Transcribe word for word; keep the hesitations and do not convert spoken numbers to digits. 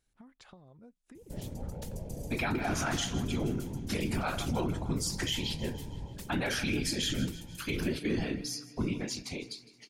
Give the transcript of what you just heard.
Begann er sein Studium der Literatur- und Kunstgeschichte an der Schlesischen Friedrich-Wilhelms-Universität.